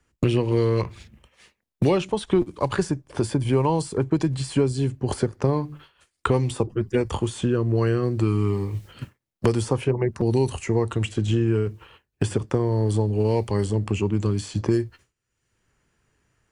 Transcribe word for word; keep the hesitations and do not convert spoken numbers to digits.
Genre, euh, ouais, je pense que après cette, cette violence, elle peut être dissuasive pour certains, comme ça peut être aussi un moyen de, bah, de s'affirmer pour d'autres, tu vois, comme je t'ai dit, euh, il y a certains endroits, par exemple aujourd'hui dans les cités,